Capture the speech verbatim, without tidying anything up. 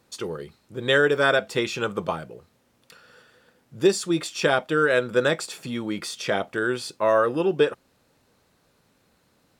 Story, the narrative adaptation of the Bible. This week's chapter and the next few weeks' chapters are a little bit